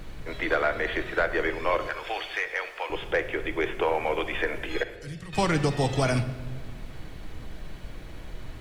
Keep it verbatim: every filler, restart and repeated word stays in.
Sentita la necessità di avere un organo, forse è un po' lo specchio di questo modo di sentire. Riproporre dopo quaranta